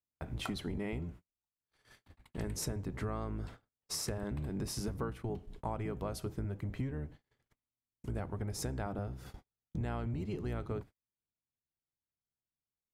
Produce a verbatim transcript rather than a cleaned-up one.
and choose rename and send to drum send, and this is a virtual audio bus within the computer that we're going to send out of. Now immediately I'll go